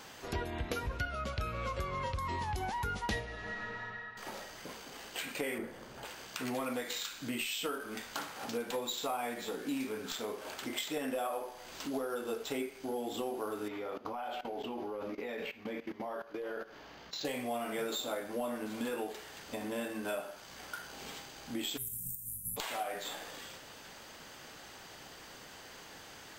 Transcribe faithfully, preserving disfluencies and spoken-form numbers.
Okay, we want to make be certain that both sides are even, so extend out where the tape rolls over, the uh, glass rolls over on the edge. Make your mark there. Same one on the other side, one in the middle, and then uh, be certain both sides.